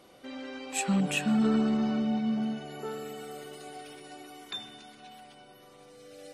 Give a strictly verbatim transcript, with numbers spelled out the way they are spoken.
上车。